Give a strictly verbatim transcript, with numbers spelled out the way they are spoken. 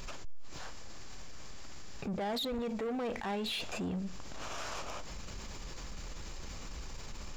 Даже не думай айч ди.